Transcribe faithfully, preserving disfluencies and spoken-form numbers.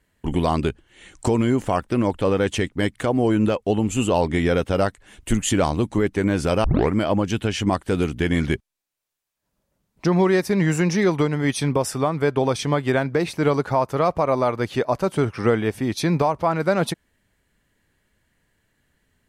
vurgulandı. Konuyu farklı noktalara çekmek, kamuoyunda olumsuz algı yaratarak Türk Silahlı Kuvvetleri'ne zarar verme amacı taşımaktadır denildi. Cumhuriyet'in yüzüncü yıl dönümü için basılan ve dolaşıma giren beş liralık hatıra paralardaki Atatürk rölyefi için darphaneden açık